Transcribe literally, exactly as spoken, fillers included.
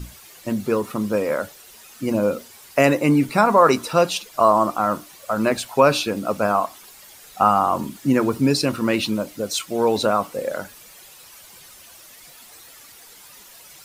and build from there, you know, and, and you've kind of already touched on our, our next question about, um, you know, with misinformation that, that swirls out there.